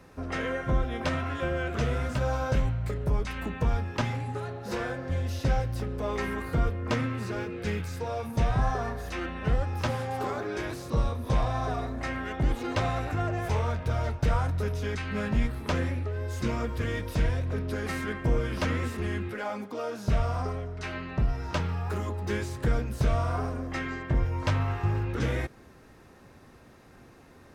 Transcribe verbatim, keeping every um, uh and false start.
На них вы смотрите этой слепой жизни прям в глаза. Круг без конца.